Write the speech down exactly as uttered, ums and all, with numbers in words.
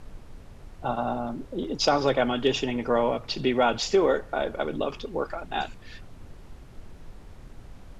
Um, it sounds like I'm auditioning to grow up to be Rod Stewart. I, I would love to work on that.